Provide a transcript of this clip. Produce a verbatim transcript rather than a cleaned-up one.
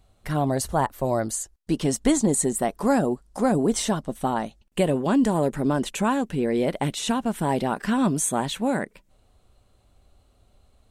commerce platforms. Because businesses that grow, grow with Shopify. Get a one dollar per month trial period at shopify.com slash work.